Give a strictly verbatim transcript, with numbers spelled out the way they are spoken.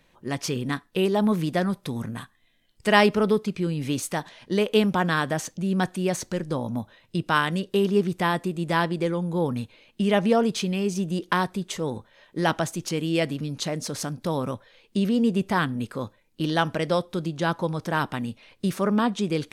la cena e la movida notturna. Tra i prodotti più in vista, le empanadas di Mattias Perdomo, i pani e i lievitati di Davide Longoni, i ravioli cinesi di Ati Cho, la pasticceria di Vincenzo Santoro, i vini di Tannico, il lampredotto di Giacomo Trapani, i formaggi del